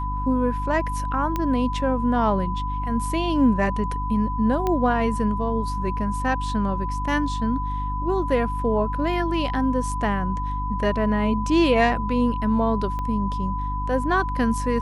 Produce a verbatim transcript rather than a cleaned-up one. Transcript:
who reflects on the nature of knowledge, and seeing that it in no wise involves the conception of extension, will therefore clearly understand that an idea, being a mode of thinking, does not consist